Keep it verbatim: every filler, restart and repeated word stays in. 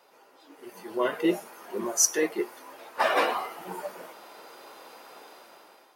If you want it, you must take it.